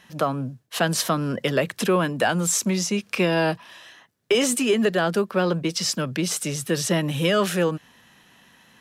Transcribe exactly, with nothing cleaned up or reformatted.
dan fans van electro- en dancemuziek, uh, is die inderdaad ook wel een beetje snobistisch. Er zijn heel veel